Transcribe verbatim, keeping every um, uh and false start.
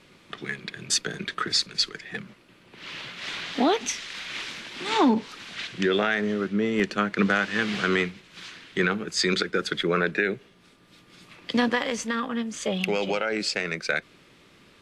Went and spent Christmas with him. What? No. You're lying here with me. You're talking about him. I mean, you know, it seems like that's what you want to do. No, that is not what I'm saying. Well, what are you saying exactly?